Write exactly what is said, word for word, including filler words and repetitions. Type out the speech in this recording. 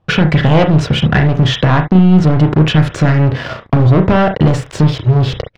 Gräben zwischen einigen Staaten soll die Botschaft sein, Europa lässt sich nicht